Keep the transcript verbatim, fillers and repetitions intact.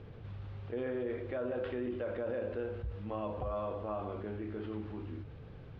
Et qu'à l'être que dit à qu'à l'être, ma femme, que dit que je me foutu.